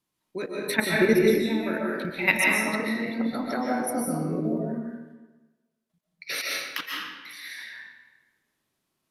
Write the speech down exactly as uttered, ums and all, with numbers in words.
What type of business you have, or can you pass on to them or something? Don't y'all want something more?